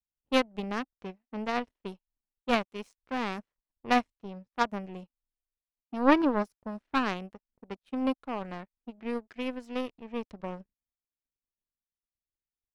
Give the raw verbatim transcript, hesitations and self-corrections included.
He had been active and healthy, yet his strength left him suddenly, and when he was confined to the chimney corner he grew grievously irritable.